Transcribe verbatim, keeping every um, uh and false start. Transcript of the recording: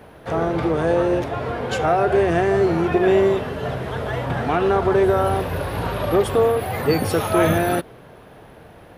खान जो है छा गए हैं ईद में, मानना पड़ेगा दोस्तों, देख सकते हैं।